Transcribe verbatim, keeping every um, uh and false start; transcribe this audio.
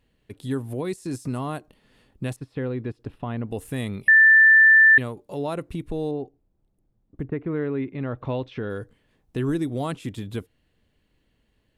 Like, your voice is not necessarily this definable thing. You know, a lot of people, particularly in our culture, they really want you to def-